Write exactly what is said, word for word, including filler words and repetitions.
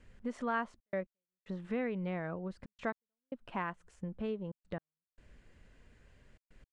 This last barricade, which was very narrow, was constructed of casks and paving stones.